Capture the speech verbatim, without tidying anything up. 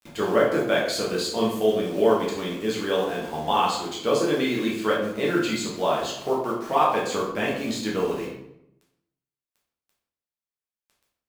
direct effects of this unfolding war between Israel and Hamas, which doesn't immediately threaten energy supplies, corporate profits, or banking stability.